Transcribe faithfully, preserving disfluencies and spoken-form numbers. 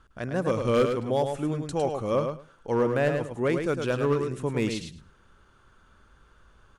I never heard a more fluent talker or a man of greater general information.